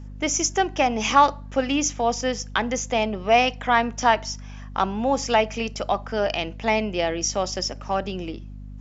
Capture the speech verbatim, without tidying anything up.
The system can help police forces understand where crime types are most likely to occur and plan their resources accordingly.